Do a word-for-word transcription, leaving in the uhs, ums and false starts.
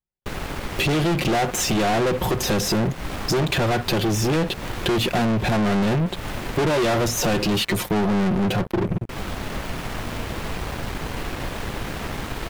Periglaziale Prozesse sind charakterisiert durch einen permanent oder jahreszeitlich gefrorenen Unterboden.